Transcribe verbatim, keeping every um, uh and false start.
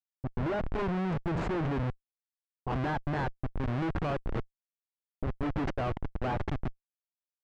referee's decision on that match between Utah and South last week